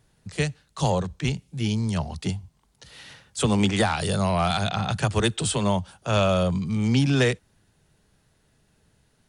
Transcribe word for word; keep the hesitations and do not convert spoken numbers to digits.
corpi di ignoti. Sono migliaia, no? a, a Caporetto sono uh, mille